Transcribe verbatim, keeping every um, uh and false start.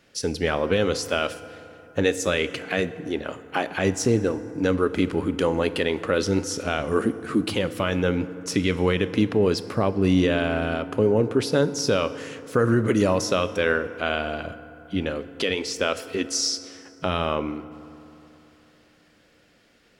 sends me Alabama stuff. And it's like, I, you know, I, I'd say the number of people who don't like getting presents uh, or who, who can't find them to give away to people is probably uh, zero point one percent. So for everybody else out there, uh, you know, getting stuff, it's, um,